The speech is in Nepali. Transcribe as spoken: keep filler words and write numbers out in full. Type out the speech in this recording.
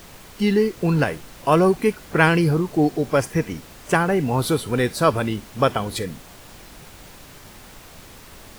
तीले उनलाई अलौकिक प्राणीहरूको उपस्थिति चाँडै महसुस हुनेछ भनी बताउँछिन्।